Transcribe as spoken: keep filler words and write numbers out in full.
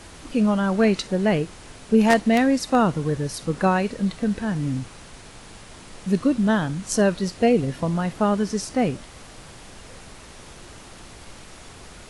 Walking on our way to the lake, we had Mary's father with us for guide and companion. The good man served as bailiff on my father's estate.